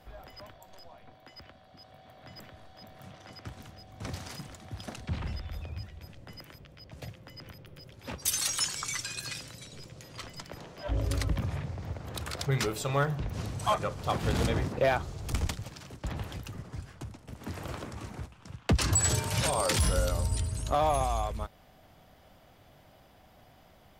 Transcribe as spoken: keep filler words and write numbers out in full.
Can we move somewhere? Oh. Like up top prison, maybe? Yeah. Oh, my.